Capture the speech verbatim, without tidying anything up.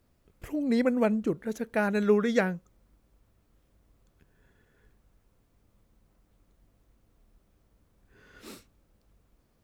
พรุ่งนี้มันวันหยุดราชการนั้นรู้หรือยัง